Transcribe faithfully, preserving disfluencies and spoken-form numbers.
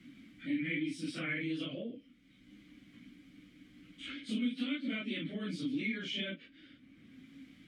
and maybe society as a whole. So we've talked about the importance of leadership,